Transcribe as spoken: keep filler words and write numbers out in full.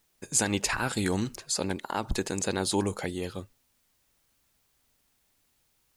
Sanitarium, sondern arbeitet an seiner Solokarriere.